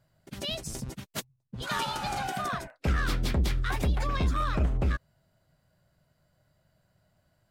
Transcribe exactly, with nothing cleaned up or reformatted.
Bitch! You know you did the fuck!